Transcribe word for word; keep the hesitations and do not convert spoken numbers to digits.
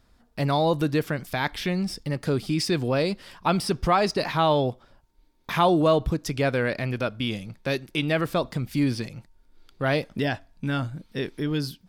and all of the different factions in a cohesive way, I'm surprised at how how well put together it ended up being. That it never felt confusing, right? Yeah, no, it, it was